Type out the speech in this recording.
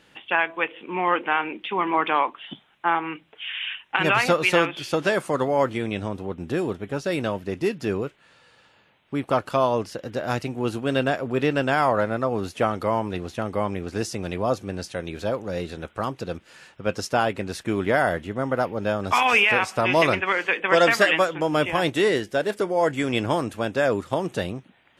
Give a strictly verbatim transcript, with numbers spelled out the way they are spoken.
stag with more than two or more dogs. Um, and yeah, I so, so, out... so therefore the ward union hunter wouldn't do it, because they know if they did do it, we've got calls, I think it was within an, within an hour, and I know it was John Gormley, was John Gormley was listening when he was minister, and he was outraged, and it prompted him about the stag in the schoolyard. You remember that one down in oh, yeah. Starmullen? There were, there were but, saying, but, but my yeah. point is that if the ward union hunt went out hunting,